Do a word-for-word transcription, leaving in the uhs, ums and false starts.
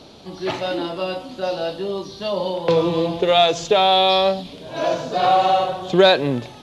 Thrust, threatened.